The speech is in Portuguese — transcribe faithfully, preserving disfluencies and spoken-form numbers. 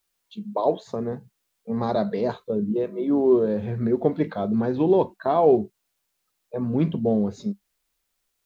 de balsa, né? Em mar aberto ali é meio, é meio complicado, mas o local é muito bom, assim.